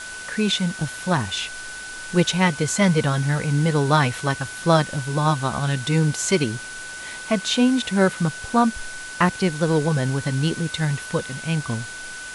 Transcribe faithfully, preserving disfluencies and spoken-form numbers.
Creation of flesh, which had descended on her in middle life like a flood of lava on a doomed city, had changed her from a plump, active little woman with a neatly turned foot and ankle